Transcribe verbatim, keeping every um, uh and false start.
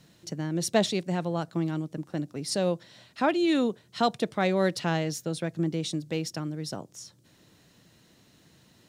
to them, especially if they have a lot going on with them clinically. So how do you help to prioritize those recommendations based on the results?